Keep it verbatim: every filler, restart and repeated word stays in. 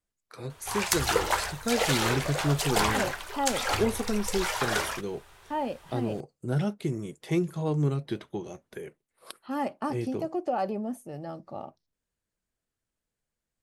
学生時代と社会人になりたての頃に、はい、はい、大阪に住んでたんですけど、はい、はい。あの、奈良県に天川村っていうところがあって、はい。あ、聞いたえっと、ことあります。なんか。